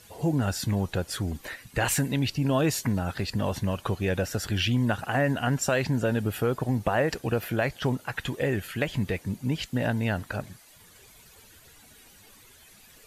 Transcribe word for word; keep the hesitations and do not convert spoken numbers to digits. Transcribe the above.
Hungersnot dazu. Das sind nämlich die neuesten Nachrichten aus Nordkorea, dass das Regime nach allen Anzeichen seine Bevölkerung bald oder vielleicht schon aktuell flächendeckend nicht mehr ernähren kann.